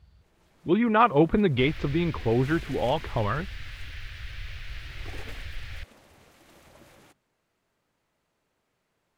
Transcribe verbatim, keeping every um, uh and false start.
Will you not open the gates of the enclosure to all comers?